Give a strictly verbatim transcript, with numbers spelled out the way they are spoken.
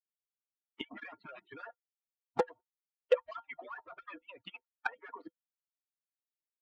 Impressionante, né? Bom, eu acho que com essa belezinha aqui, a gente vai conseguir